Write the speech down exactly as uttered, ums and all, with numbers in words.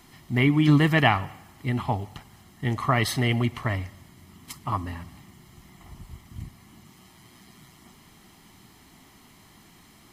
May we live it out in hope. In Christ's name we pray. Amen.